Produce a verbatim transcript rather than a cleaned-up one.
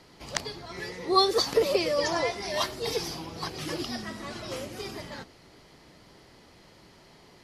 뭔 소리예요?